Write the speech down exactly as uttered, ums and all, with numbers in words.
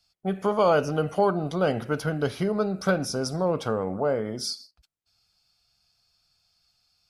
It provides an important link between the human prince's motorways.